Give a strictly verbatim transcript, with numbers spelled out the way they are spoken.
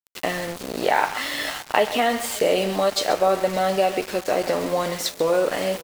And yeah, I can't say much about the manga because I don't want to spoil anything.